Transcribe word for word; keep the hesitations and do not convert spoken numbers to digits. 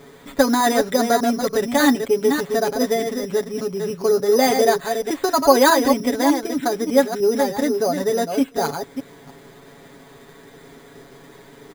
staunare a sgambamento per cani che in Venezia era presente nel giardino di Vicolo dell'Edera. Ci sono poi altri interventi in fase di avvio in altre zone della città.